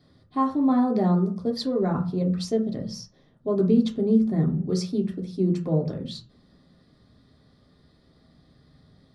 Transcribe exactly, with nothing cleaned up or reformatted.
Half a mile down, the cliffs were rocky and precipitous, while the beach beneath them was heaped with huge boulders.